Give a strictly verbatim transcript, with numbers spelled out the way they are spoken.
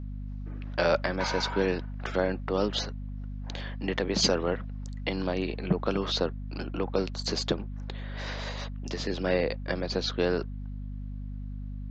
uh, M S S Q L twelve database server in my local host local system. This is my M S S Q L